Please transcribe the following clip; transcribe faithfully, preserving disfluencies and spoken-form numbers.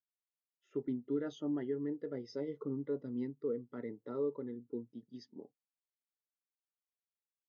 Su pintura son mayormente paisajes con un tratamiento emparentado con el puntillismo.